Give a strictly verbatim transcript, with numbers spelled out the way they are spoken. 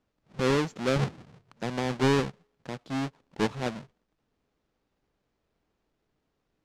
Haiz lah tamago kaki buah.